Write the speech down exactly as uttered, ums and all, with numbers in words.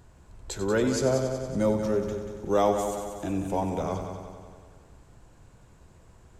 Teresa, Mildred, Ralph and Vonda.